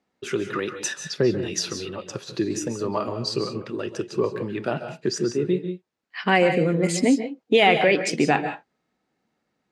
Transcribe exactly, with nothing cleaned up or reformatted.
It's really great. It's very nice for me not to have to do these things on my own, so I'm delighted to welcome you back, Kusala Devi. Hi, everyone listening. Yeah, great to be back.